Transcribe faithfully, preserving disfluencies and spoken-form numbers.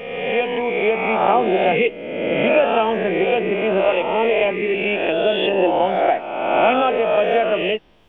Tier two, Tier three towns which are hit, bigger towns and bigger cities with economic activity, consumption will bounce back. Why not a budget of